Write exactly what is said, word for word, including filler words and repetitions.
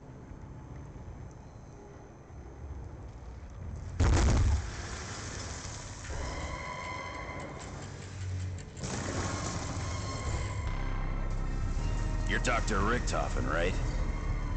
You're Doctor Richtofen, right?